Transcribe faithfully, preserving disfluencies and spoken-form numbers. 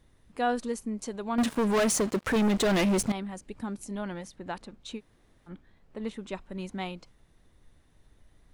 Girls listen to the wonderful voice of the prima donna whose name has become synonymous with that of Choo-chan, the little Japanese maid.